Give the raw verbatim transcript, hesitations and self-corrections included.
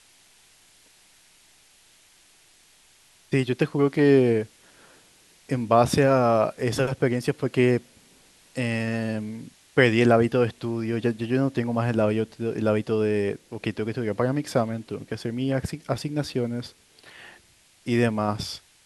Sí, yo te juro que en base a esa experiencia fue que em, perdí el hábito de estudio. Ya, yo, yo no tengo más el hábito, el hábito de, ok, tengo que estudiar para mi examen, tengo que hacer mis asi- asignaciones y demás.